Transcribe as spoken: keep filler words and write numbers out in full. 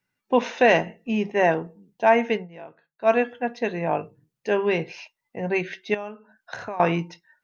Bwffe, iddew, dau finiog, goruwch naturiol, dywyll, enghreifftiol, choed,